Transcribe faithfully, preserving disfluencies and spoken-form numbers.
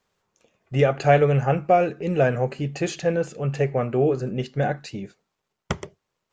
Die Abteilungen Handball, Inlinehockey, Tischtennis und Taekwondo sind nicht mehr aktiv.